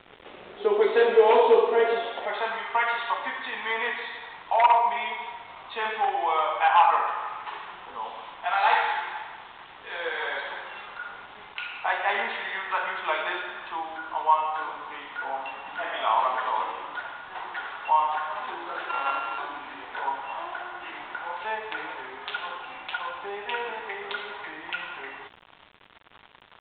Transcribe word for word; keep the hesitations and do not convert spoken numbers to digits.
So for example, you also practice, for example, you practice for fifteen minutes, all of me, tempo uh, one hundred, you know. And I like, uh, I, I usually use that music like this, two, uh, one, two, three, four, maybe louder, sorry. One, two, three, four, five, six,